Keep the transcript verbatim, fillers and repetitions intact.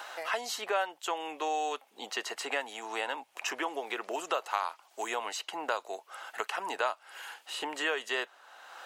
네. 한 시간 정도 이제 재채기한 이후에는 주변 공기를 모두 다 다 오염을 시킨다고 이렇게 합니다. 심지어 이제